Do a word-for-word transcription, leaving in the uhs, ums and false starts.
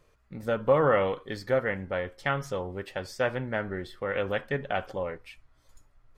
The borough is governed by a council which has seven members who are elected at large.